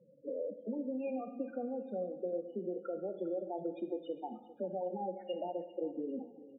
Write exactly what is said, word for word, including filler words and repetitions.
Muy bine ar fi că nu sunt sigur că votul lor va decide ceva, că va urma o schimbare spre bine.